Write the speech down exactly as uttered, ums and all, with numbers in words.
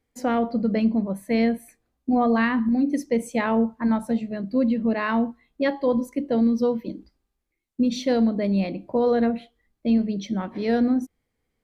Pessoal, tudo bem com vocês? Um olá muito especial à nossa juventude rural e a todos que estão nos ouvindo. Me chamo Daniele Kolarov, tenho vinte e nove anos,